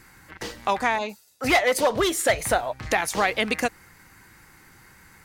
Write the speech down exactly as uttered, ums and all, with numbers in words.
Okay? Yeah, it's what we say so. That's right. And because